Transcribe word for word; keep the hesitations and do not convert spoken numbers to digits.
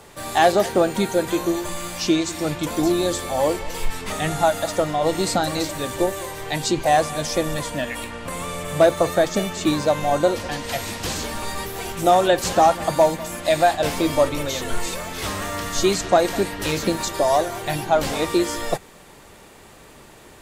As of twenty twenty-two, she is twenty-two years old and her astrology sign is Virgo and she has Russian nationality. By profession, she is a model and actress. Now let's talk about Eva Elfie body measurements. She is five feet eight inches tall and her weight is